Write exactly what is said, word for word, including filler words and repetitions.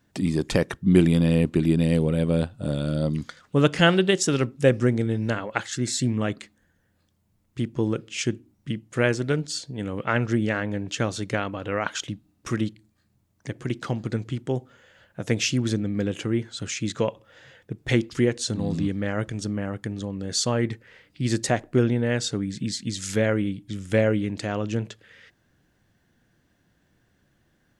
he's a tech millionaire, billionaire, whatever. Um, well, the candidates that are, they're bringing in now actually seem like people that should be presidents. You know, Andrew Yang and Chelsea Gabbard are actually pretty, they're pretty competent people. I think she was in the military, so she's got the patriots and all mm. the Americans, Americans on their side. He's a tech billionaire, so he's he's he's very he's very intelligent.